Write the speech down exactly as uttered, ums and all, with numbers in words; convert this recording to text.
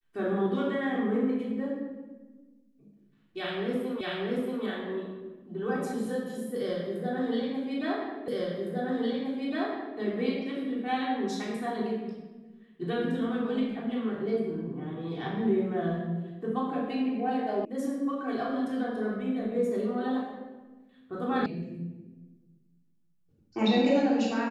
فالموضوع ده مهم جدا. يعني لازم يعني لازم يعني دلوقتي بالذات في الس- في الزمن اللي احنا فيه ده في الزمن اللي احنا فيه ده تربية طفل فعلا مش حاجة سهلة جدا. لدرجة ان هما بيقولك قبل ما لازم يعني قبل ما تفكر تنجب ولد او لازم تفكر الاول هتقدر تربيه تربية سليمة ولا لا. فطبعا عشان كده انا مش معاك